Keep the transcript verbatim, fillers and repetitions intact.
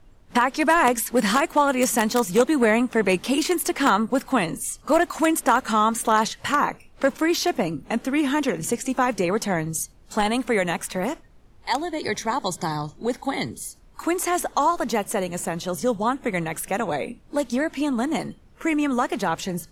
Pack your bags with high-quality essentials you'll be wearing for vacations to come with Quince. Go to quince.com slash pack for free shipping and three sixty-five day returns. Planning for your next trip? Elevate your travel style with Quince. Quince has all the jet-setting essentials you'll want for your next getaway, like European linen, premium luggage options,